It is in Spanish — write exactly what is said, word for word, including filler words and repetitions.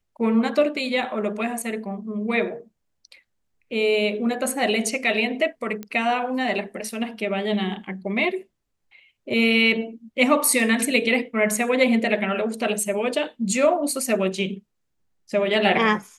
con una tortilla o lo puedes hacer con un huevo, eh, una taza de leche caliente por cada una de las personas que vayan a, a comer. Eh, es opcional si le quieres poner cebolla, hay gente a la que no le gusta la cebolla. Yo uso cebollín, cebolla Ah, larga.